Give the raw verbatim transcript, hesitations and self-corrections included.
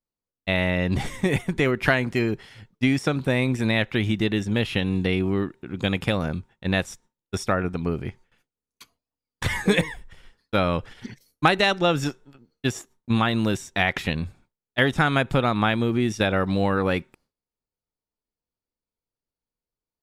and they were trying to do some things, and after he did his mission, they were going to kill him, and that's the start of the movie. So my dad loves just mindless action. Every time I put on my movies that are more like